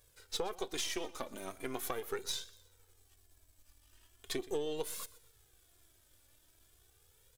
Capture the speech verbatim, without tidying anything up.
So I've got this shortcut now in my favourites to all of